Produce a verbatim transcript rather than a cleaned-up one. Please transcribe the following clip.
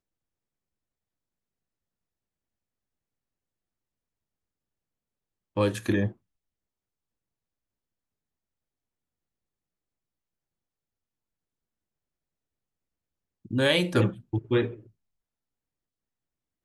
Pode crer. Não é, então, tipo, foi,